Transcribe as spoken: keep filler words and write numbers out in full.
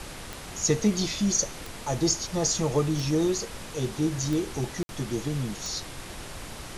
Cet édifice à destination religieuse est dédié au culte de Vénus.